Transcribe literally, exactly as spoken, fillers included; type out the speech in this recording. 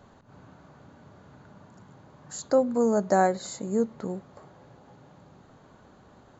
что было дальше ютуб